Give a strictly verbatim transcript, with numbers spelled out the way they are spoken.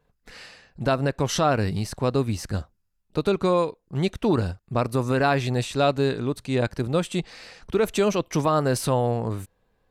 Dawne koszary i składowiska. To tylko niektóre bardzo wyraźne ślady ludzkiej aktywności, które wciąż odczuwane są w